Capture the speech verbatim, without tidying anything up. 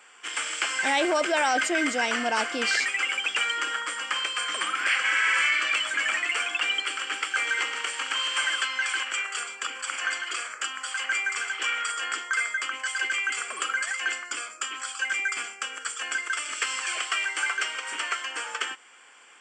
And I hope you're also enjoying Marrakesh.